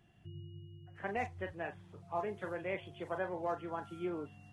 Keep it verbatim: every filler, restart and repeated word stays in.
connectedness or interrelationship, whatever word you want to use,